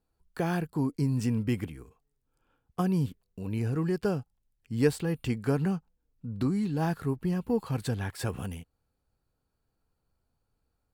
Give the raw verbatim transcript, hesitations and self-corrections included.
कारको इन्जिन बिग्रियो अनि उनीहरूले त यसलाई ठिक गर्न दुई लाख रुपियाँ पो खर्च लाग्छ भने।